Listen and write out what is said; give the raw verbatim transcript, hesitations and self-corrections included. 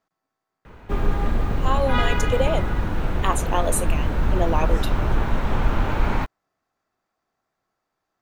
"How am I to get in?" asked Alice again, in a louder tone.